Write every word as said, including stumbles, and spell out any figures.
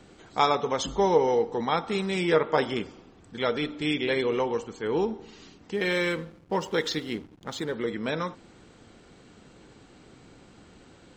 Αλλά το βασικό κομμάτι είναι η αρπαγή. Δηλαδή τι λέει ο Λόγος του Θεού και πώς το εξηγεί. Ας είναι ευλογημένο.